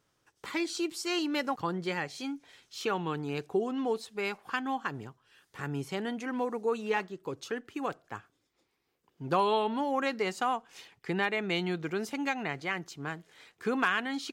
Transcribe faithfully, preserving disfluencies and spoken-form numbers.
팔십 세임에도 건재하신 시어머니의 고운 모습에 환호하며 밤이 새는 줄 모르고 이야기꽃을 피웠다. 너무 오래돼서 그날의 메뉴들은 생각나지 않지만 그 많은 식